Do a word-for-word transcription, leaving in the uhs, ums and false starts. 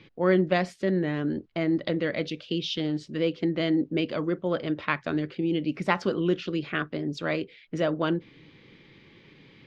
or invest in them and, and their education so that they can then make a ripple impact on their community. Because that's what literally happens, right? Is that one